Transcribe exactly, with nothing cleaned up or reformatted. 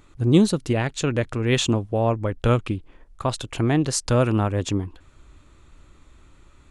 The news of the actual declaration of war by Turkey caused a tremendous stir in our regiment.